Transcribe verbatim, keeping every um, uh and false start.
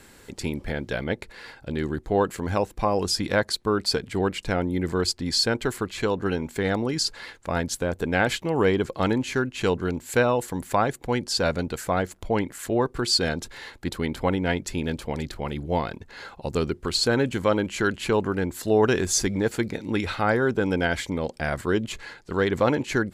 nineteen pandemic. A new report from health policy experts at Georgetown University's Center for Children and Families finds that the national rate of uninsured children fell from five point seven to five point four percent between twenty nineteen and twenty twenty-one. Although the percentage of uninsured children in Florida is significantly higher than the national average, the rate of uninsured